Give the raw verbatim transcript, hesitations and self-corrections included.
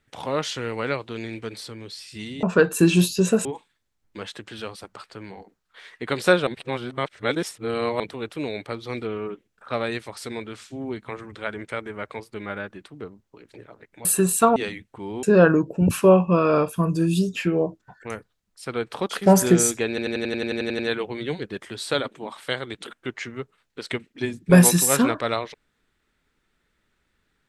Proche, euh, ouais, leur donner une bonne somme aussi. En fait, c'est juste ça. Oh, m'acheter plusieurs appartements. Et comme ça, j'ai un plan général. Ma liste euh, entour et tout n'auront pas besoin de travailler forcément de fou. Et quand je voudrais aller me faire des vacances de malade et tout, bah, vous pourrez venir avec moi. C'est ça, Il y a Hugo. c'est le confort, euh, enfin, de vie, tu vois. Ouais. Ça doit être trop Je triste pense que, de c'est- gagner l'euro million, mais d'être le seul à pouvoir faire les trucs que tu veux. Parce que les- bah, ton c'est entourage n'a ça. pas l'argent.